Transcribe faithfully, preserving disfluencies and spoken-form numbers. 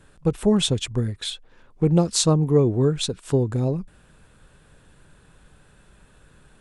But for such brakes, would not some grow worse at full gallop?